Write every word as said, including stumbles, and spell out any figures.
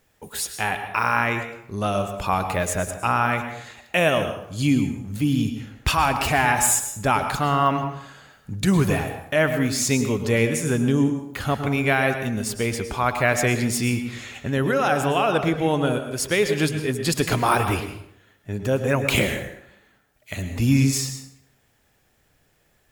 at I Love Podcasts. That's I L U V podcasts dot com. Do that every single day. This is a new company, guys, in the space of podcast agency, and they realize a lot of the people in the, the space are just it's just a commodity, and it does, they don't care. And these